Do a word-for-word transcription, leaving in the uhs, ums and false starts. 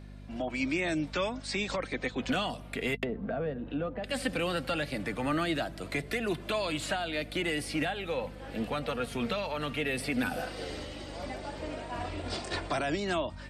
movimiento. Sí, Jorge, te escucho. No, que, a ver, lo que acá se pregunta toda la gente, como no hay datos, que esté Lustó y salga, ¿quiere decir algo en cuanto a resultado o no quiere decir nada? Para mí no.